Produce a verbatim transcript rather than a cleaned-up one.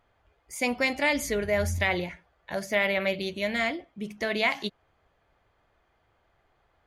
Se encuentra al sur de Australia: Australia Meridional, Victoria y